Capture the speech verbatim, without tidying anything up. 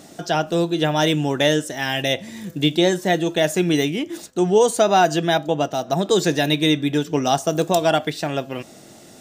चाहते हो कि जो हमारी मॉडल्स एंड डिटेल्स है जो कैसे मिलेगी, तो वो सब आज मैं आपको बताता हूँ। तो उसे जाने के लिए वीडियोज़ को लास्ट तक देखो। अगर आप इस चैनल पर